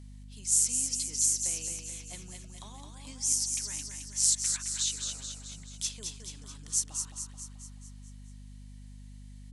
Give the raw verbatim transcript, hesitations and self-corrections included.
He seized his spade and with all his strength struck Shiro and killed him on the spot.